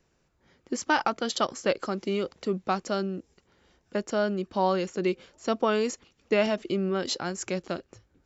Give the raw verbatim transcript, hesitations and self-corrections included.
Despite aftershocks that continued to batter, batter Nepal yesterday, Singaporeans there have emerged unscathed